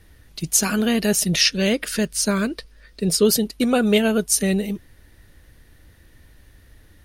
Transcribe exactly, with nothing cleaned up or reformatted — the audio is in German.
Die Zahnräder sind schräg verzahnt, denn so sind immer mehrere Zähne im